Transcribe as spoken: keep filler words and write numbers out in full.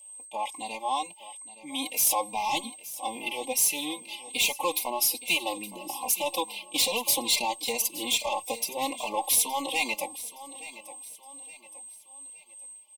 partnere van, mi szabvány, amiről beszélünk, és akkor ott van az, hogy tényleg minden használható, és a Loxone is látja ezt, ugyanis alapvetően a Loxone rengeteg